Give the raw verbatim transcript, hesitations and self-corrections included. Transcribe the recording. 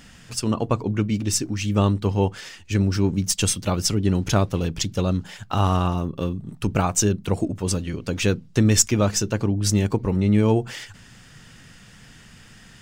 Jsou naopak období, kdy si užívám toho, že můžu víc času trávit s rodinou, přáteli, přítelem a tu práci trochu upozadňuju. Takže ty misky vah se tak různě jako proměňujou.